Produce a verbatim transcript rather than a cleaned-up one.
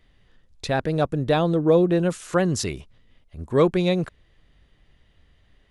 tapping up and down the road in a frenzy, and groping and